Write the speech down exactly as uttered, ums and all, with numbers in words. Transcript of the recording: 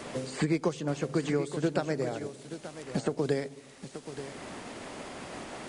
杉越の食事をするためである。そこで